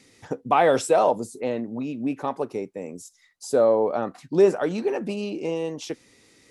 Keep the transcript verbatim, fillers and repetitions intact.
by ourselves, and we we complicate things. So um, Liz, are you going to be in Chicago